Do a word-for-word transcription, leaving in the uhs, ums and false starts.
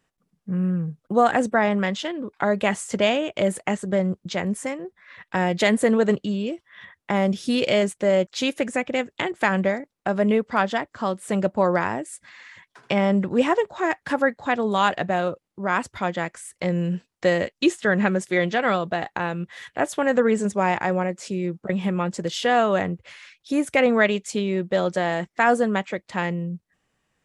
Mm. Well, as Brian mentioned, our guest today is Esben Jensen, uh, Jensen with an E, and he is the chief executive and founder of a new project called Singapore R A S. And we haven't quite covered quite a lot about R A S projects in the Eastern Hemisphere in general, but um, that's one of the reasons why I wanted to bring him onto the show. And he's getting ready to build a thousand metric ton